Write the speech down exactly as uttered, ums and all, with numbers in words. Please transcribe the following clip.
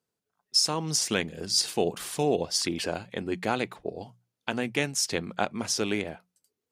Some slingers fought for Caesar in the Gallic War and against him at Massalia.